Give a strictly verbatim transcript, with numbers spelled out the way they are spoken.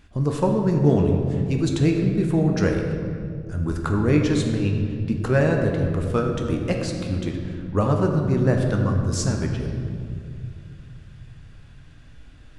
On the following morning he was taken before Drake, and with courageous mien declared that he preferred to be executed rather than be left among the savages.